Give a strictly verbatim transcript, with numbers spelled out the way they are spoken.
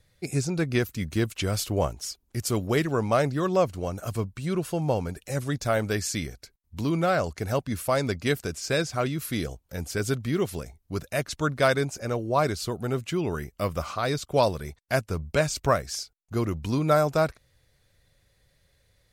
isn't a gift you give just once. It's a way to remind your loved one of a beautiful moment every time they see it. Blue Nile can help you find the gift that says how you feel and says it beautifully, with expert guidance and a wide assortment of jewelry of the highest quality at the best price. Go to Blue Nile dot com.